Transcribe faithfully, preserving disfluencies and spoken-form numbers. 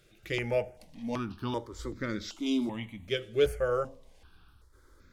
came up, wanted to come up with some kind of scheme where he could get with her.